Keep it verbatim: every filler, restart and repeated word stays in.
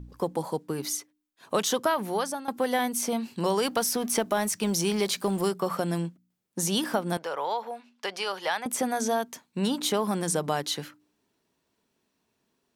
швидко похопився. От шукав воза на полянці, воли пасуться панським зіллячком викоханим. З'їхав на дорогу, тоді оглянеться назад, нічого не забачив.